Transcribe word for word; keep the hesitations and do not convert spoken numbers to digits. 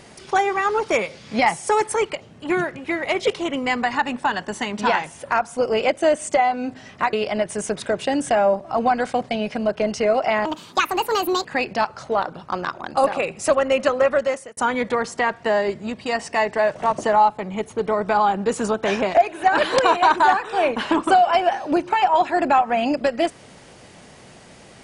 play around with it. Yes. So it's like you're you're educating them but having fun at the same time. Yes, absolutely. It's a STEM activity and it's a subscription, so a wonderful thing you can look into. And yeah, so this one is make crate dot club on that one. Okay, so. so when they deliver this, it's on your doorstep. The U P S guy drops it off and hits the doorbell, and this is what they hit. Exactly, exactly. So I, we've probably all heard about Ring, but this